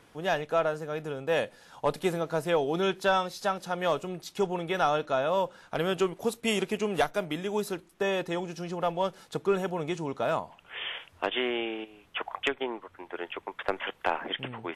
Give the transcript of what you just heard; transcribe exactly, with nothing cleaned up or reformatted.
분이 아닐까라는 생각이 드는데 어떻게 생각하세요? 오늘장 시장 참여 좀 지켜보는 게 나을까요? 아니면 좀 코스피 이렇게 좀 약간 밀리고 있을 때 대형주 중심으로 한번 접근을 해보는 게 좋을까요? 아직 적극적인 부분들은 조금 부담스럽다 이렇게 음. 보고